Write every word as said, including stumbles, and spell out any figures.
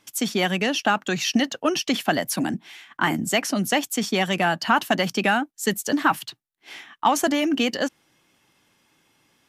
Der sechzigjährige starb durch Schnitt- und Stichverletzungen. Ein sechsundsechzigjähriger Tatverdächtiger sitzt in Haft. Außerdem geht es